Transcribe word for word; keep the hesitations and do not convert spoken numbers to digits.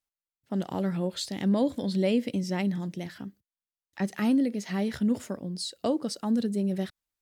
van de Allerhoogste en mogen we ons leven in zijn hand leggen. Uiteindelijk is hij genoeg voor ons, ook als andere dingen weg.